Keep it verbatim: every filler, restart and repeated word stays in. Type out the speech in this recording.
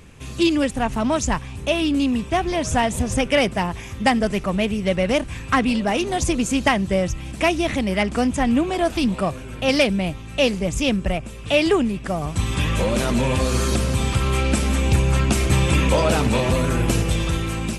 Y nuestra famosa e inimitable salsa secreta, dando de comer y de beber a bilbaínos y visitantes. Calle General Concha número cinco, el M, el de siempre, el único. Por amor, por amor.